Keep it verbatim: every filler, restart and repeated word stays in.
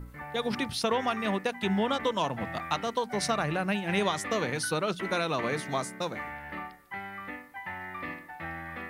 या गोष्टी सर्वमान्य होत्या, किंबहुना तो नॉर्म होता. आता तो तसा राहिला नाही आणि हे वास्तव आहे, हे सरळ स्वीकारायला हवं, हे वास्तव आहे.